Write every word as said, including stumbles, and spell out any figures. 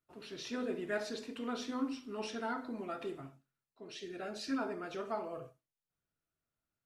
La possessió de diverses titulacions no serà acumulativa, considerant-se la de major valor.